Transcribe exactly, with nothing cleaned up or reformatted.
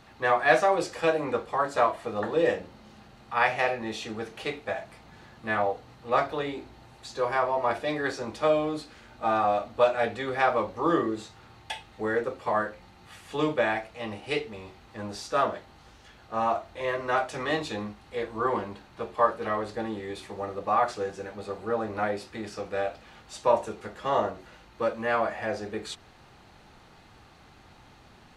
Now, as I was cutting the parts out for the lid, I had an issue with kickback. Now, luckily, still have all my fingers and toes, uh, but I do have a bruise where the part flew back and hit me in the stomach. Uh, and not to mention, it ruined the part that I was going to use for one of the box lids, and it was a really nice piece of that spalted pecan, but now it has a big